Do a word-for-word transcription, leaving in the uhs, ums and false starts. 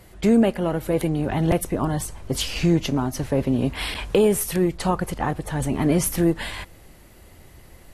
do make a lot of revenue, and let's be honest, it's huge amounts of revenue, is through targeted advertising and is through